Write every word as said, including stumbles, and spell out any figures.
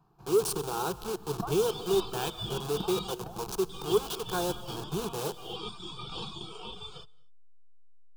ये सुना कि उन्हें अपने टैक्स भरने के अनुभव से कोई शिकायत नहीं है,